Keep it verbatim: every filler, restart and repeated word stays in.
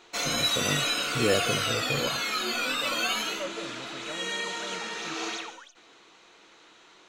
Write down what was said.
その予約の方法は。